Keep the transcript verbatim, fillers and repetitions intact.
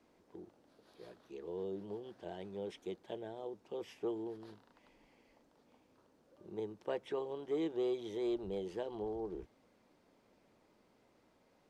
tú, ya quiero ir montañas que tan altos son. Me empachón de veces mis amores.